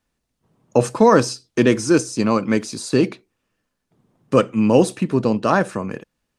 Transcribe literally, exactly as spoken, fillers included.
Of course, it exists, you know, it makes you sick, but most people don't die from it.